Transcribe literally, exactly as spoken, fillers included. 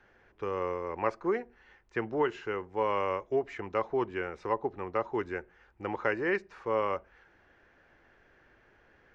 Москвы, тем больше в общем доходе, совокупном доходе домохозяйств